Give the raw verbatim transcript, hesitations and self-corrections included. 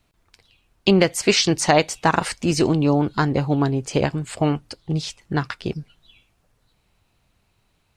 In der Zwischenzeit darf diese Union an der humanitären Front nicht nachgeben.